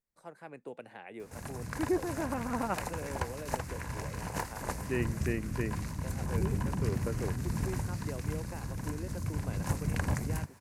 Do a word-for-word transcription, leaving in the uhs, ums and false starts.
ค่อนข้างเป็นตัวปัญหาอยู่ครับพูดก็เลยผมก็เลยมาจบหัวจริงจริงจริงนะครับกระสุนกระสุนคุยครับเดี๋ยวมีโอกาสมาคุยเรื่องการ์ตูนใหม่นะครับวันนี้ขออนุญาต